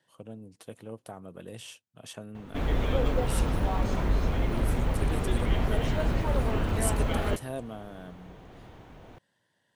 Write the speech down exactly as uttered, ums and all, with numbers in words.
مؤخرًا التراك اللي هو بتاع ما بلاش عشان أغانيه ما بقتش وفي تراكات كده معينة الميوزك بتاعتها ما